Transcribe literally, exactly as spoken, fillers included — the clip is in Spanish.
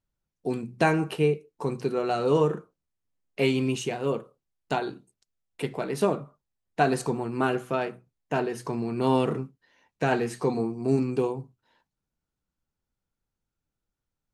un tanque, controlador e iniciador, tal que cuáles son, tales como un Malphite, tales como un Ornn, tales como un Mundo.